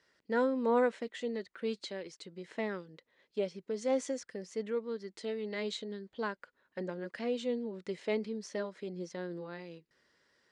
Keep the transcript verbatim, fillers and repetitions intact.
No more affectionate creature is to be found, yet he possesses considerable determination and pluck, and on occasion will defend himself in his own way.